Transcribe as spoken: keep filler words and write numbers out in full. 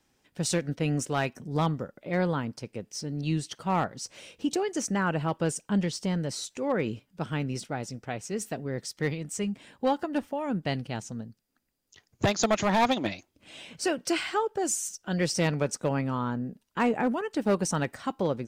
for certain things like lumber, airline tickets, and used cars. He joins us now to help us understand the story behind these rising prices that we're experiencing. Welcome to Forum, Ben Castleman. Thanks so much for having me. So to help us understand what's going on, I, I wanted to focus on a couple of